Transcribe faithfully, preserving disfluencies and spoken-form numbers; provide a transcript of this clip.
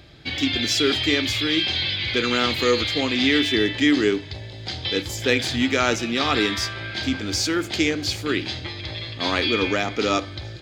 Keeping the surf cams free. Been around for over twenty years here at Guru. That's thanks to you guys in the audience keeping the surf cams free. All right, we're going to wrap it up.